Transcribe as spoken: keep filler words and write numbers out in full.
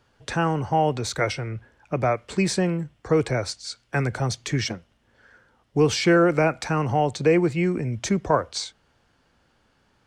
town hall discussion about policing, protests, and the Constitution. We'll share that town hall today with you in two parts.